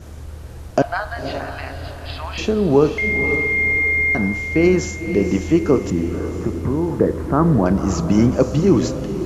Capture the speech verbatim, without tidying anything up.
Another challenge social work and face the difficulty to prove that someone is being abused.